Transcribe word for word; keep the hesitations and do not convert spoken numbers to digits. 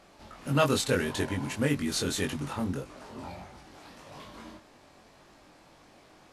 Another stereotyping which may be associated with hunger.